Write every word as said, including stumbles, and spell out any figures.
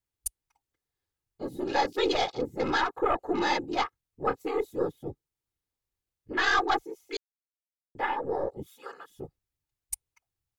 Nsuleso ye nsema akro kuma bia wote nsuo so. Na wasisi da wo nsuo no so.